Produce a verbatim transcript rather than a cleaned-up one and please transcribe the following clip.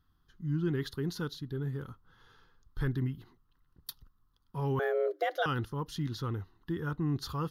ydet en ekstra indsats i denne her pandemi. Og deadline for opsigelserne, det er den tredivte